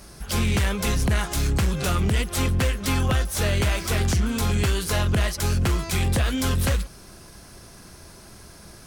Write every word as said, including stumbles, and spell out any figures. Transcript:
Кем без дна, куда мне теперь деваться? Я хочу ее забрать, руки тянутся к